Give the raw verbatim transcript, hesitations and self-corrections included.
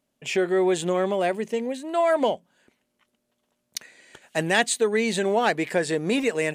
Sugar was normal. Everything was normal. And that's the reason why, because immediately, and